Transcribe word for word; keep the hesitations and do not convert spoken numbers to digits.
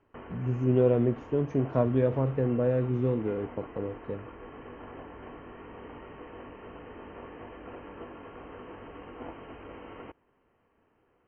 düzgün öğrenmek istiyorum. Çünkü kardiyo yaparken bayağı güzel oluyor ip atlamak yani.